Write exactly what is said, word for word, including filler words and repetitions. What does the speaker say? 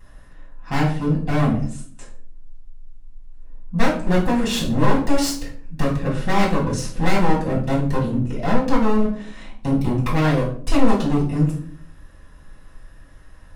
half in earnest. But Natasha noticed that her father was flattered on entering the outer room and inquired timidly and